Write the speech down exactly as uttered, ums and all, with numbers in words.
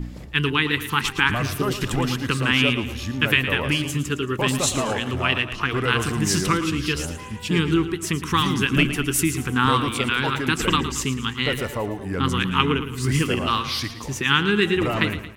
and the way they flash back and forth between like, the main event that leads into the revenge story and the way they play with that. It's like, this is totally just, you know, little bits and crumbs that lead to the season finale, you know? Like, that's what I was seeing in my head. I was like, I would have really loved to see. I know they did it with Peyton.